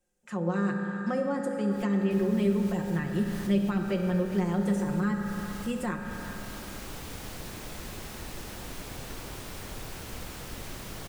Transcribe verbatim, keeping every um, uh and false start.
ค่ะว่าไม่ว่าจะเป็นการเรียนรู้ในรูปแบบไหนในความเป็นมนุษย์แล้วจะสามารถที่จะ